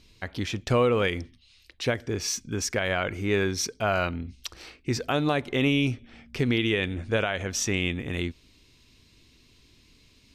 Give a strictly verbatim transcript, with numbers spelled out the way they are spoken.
You should totally check this this guy out. He is um, he's unlike any comedian that I have seen in a